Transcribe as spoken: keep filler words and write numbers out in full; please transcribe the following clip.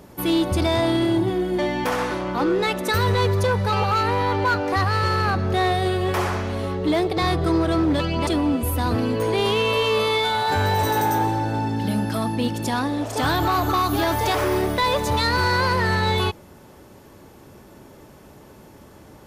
si chơi hôm nay cho đây chú công hoa mặc khắp đời lớn cái đây cùng rung lật chung dòng clear đừng có bị cho cho bọc bọc dọc chân tay ngay